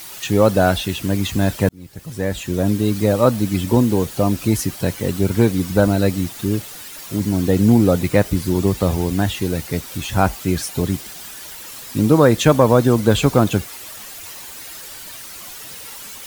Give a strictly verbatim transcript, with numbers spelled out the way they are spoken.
első adás és megismerkednétek az első vendéggel, addig is gondoltam, készítek egy rövid bemelegítő, úgymond egy nulladik epizódot, ahol mesélek egy kis háttérsztorit. Én Dobai Csaba vagyok, de sokan csak